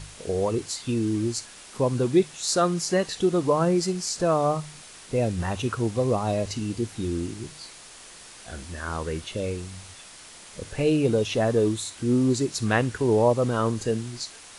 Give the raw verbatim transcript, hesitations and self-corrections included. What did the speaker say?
all its hues, from the rich sunset to the rising star, their magical variety diffuse. And now they change. A paler shadow strews its mantle o'er the mountains,